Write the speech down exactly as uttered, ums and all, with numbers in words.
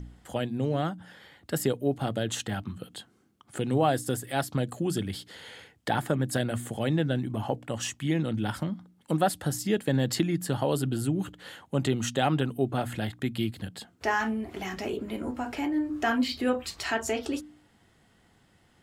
Freund Noah, dass ihr Opa bald sterben wird. Für Noah ist das erstmal gruselig. Darf er mit seiner Freundin dann überhaupt noch spielen und lachen? Und was passiert, wenn er Tilly zu Hause besucht und dem sterbenden Opa vielleicht begegnet? Dann lernt er eben den Opa kennen, dann stirbt tatsächlich